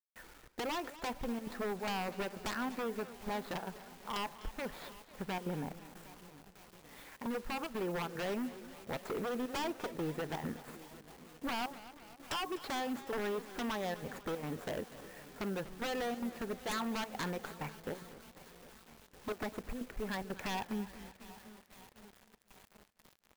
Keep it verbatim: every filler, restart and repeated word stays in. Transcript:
They like stepping into a world where the boundaries of pleasure are pushed to their limit. And you're probably wondering, what's it really like at these events? Well, I'll be sharing stories from my own experiences, from the thrilling to the downright unexpected. You'll get a peek behind the curtain